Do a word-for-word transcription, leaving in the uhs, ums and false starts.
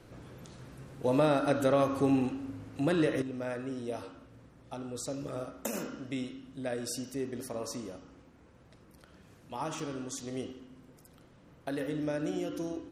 وما أدراكم ما العلمانية المسمى بلايسيتي بالفرنسية. معاشر المسلمين، العلمانية